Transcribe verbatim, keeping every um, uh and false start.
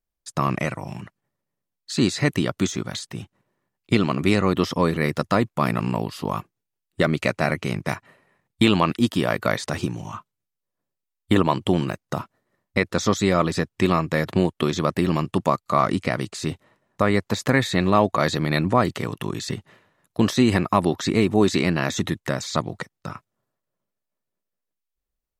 staan eroon. Siis heti ja pysyvästi, ilman vieroitusoireita tai painonnousua, ja mikä tärkeintä, ilman ikiaikaista himoa. Ilman tunnetta, että sosiaaliset tilanteet muuttuisivat ilman tupakkaa ikäviksi, tai että stressin laukaiseminen vaikeutuisi, kun siihen avuksi ei voisi enää sytyttää savuketta.